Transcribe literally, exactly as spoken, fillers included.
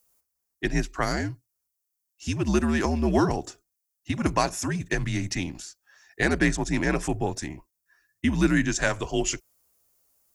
in his prime, he would literally own the world. He would have bought three N B A teams and a baseball team and a football team. He would literally just have the whole Chicago